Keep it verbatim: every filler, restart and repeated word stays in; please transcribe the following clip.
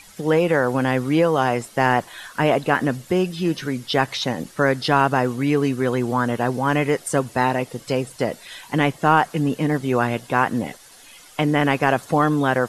later when I realized that I had gotten a big, huge rejection for a job I really, really wanted. I wanted it so bad I could taste it. And I thought in the interview I had gotten it. And then I got a form letter